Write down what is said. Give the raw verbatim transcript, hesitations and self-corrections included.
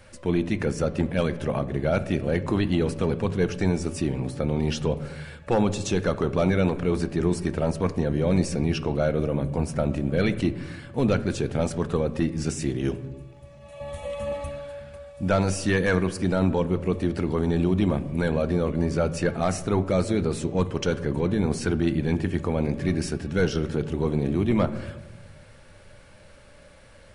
Politika, zatim elektroagregati, lekovi i ostale potrepštine za civilno stanovništvo. Pomoći će, kako je planirano, preuzeti ruski transportni avioni sa niškog aerodroma Konstantin Veliki, odakle će transportovati za Siriju. Danas je Evropski dan borbe protiv trgovine ljudima. Nevladina organizacija Astra ukazuje da su od početka godine u Srbiji identifikovane trideset dve žrtve trgovine ljudima,